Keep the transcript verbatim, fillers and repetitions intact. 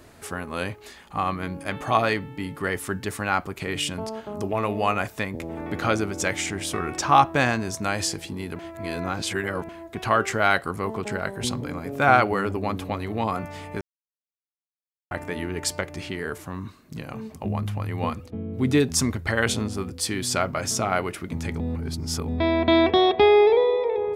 differently, um, and, and probably be great for different applications. The one oh one, I think, because of its extra sort of top end, is nice if you need to get a nicer guitar track or vocal track or something like that, where the one twenty-one is that you would expect to hear from, you know, a one twenty-one. We did some comparisons of the two side by side, which we can take a look at. So